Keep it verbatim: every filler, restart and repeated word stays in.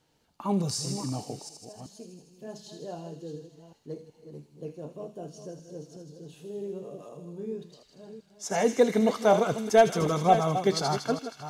Anders in Marokko. Das, das, ja, ik heb dat dat volledig muurt. سعيد قال لك النقطة الثالثة ولا الرابعة ما بقيتش عاقل.